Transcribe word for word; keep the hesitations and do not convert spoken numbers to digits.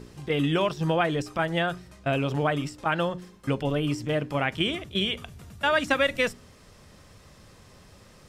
de Lords Mobile España, uh, los Mobile Hispano, lo podéis ver por aquí. Y ya vais a ver que es